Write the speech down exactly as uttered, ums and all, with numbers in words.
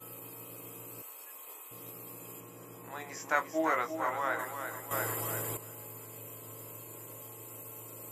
Мы не с тобой разговариваем.